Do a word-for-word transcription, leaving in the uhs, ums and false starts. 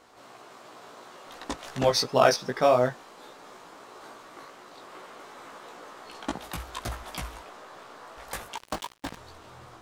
More supplies for the car.